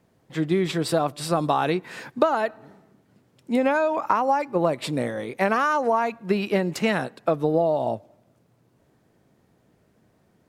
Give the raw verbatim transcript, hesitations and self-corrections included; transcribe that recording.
introduce yourself to somebody, but you know, I like the lectionary and I like the intent of the law.